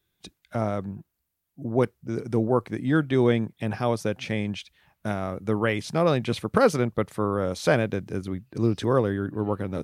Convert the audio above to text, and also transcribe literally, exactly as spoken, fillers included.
um, what the, the work that you're doing and how has that changed uh, the race, not only just for president, but for uh, Senate, as we alluded to earlier. You're, we're working on the,